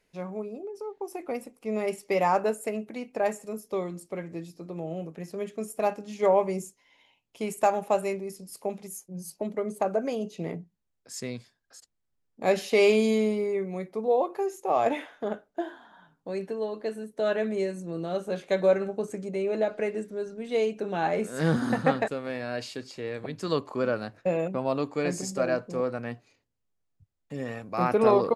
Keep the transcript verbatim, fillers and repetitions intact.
Já ruim, mas é uma consequência que não é esperada, sempre traz transtornos para a vida de todo mundo, principalmente quando se trata de jovens que estavam fazendo isso descompris- descompromissadamente, né? Sim. Achei muito louca a história. Muito louca essa história mesmo. Nossa, acho que agora eu não vou conseguir nem olhar para eles do mesmo jeito mais. Também acho, tchê. É muito loucura, né? É, Foi uma loucura essa muito história louco. toda, né? É, bah, Muito tá louco. louco.